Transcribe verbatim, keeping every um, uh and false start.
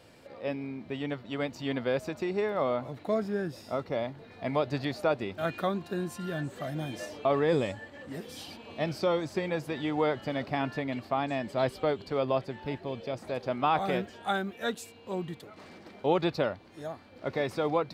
In the uni you went to university here, or? Of course, yes. Okay. And what did you study? Accountancy and finance. Oh, really? Yes. And so, seeing as that you worked in accounting and finance, I spoke to a lot of people just at a market. I'm, I'm ex-auditor. Auditor? Yeah. Okay, so what